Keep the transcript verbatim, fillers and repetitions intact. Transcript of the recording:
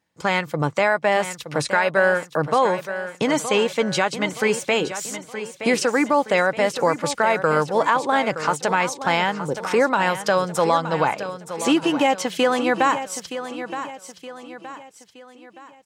Plan from a therapist, prescriber, or both in a safe and judgment-free space. Your Cerebral therapist or prescriber will outline a customized plan with clear milestones along the way, so you can get to feeling your best.